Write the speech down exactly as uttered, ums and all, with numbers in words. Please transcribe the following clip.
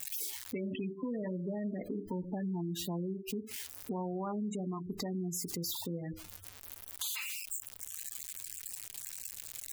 Benki Kuu ya Uganda ipo upande wa mashariki wa uwanja wa makutano wa City Square.